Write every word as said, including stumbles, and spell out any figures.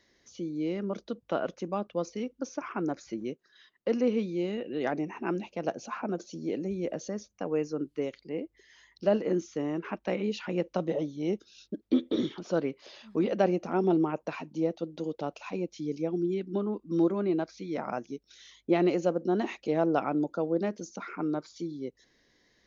نفسية مرتبطة ارتباط وثيق بالصحة النفسية، اللي هي يعني نحن عم نحكي هلأ صحة نفسية اللي هي أساس التوازن الداخلي للإنسان حتى يعيش حياة طبيعية sorry اهم. ويقدر يتعامل مع التحديات والضغوطات الحياتية اليومية بمرو بمرونة نفسية عالية، يعني إذا بدنا نحكي هلأ عن مكونات الصحة النفسية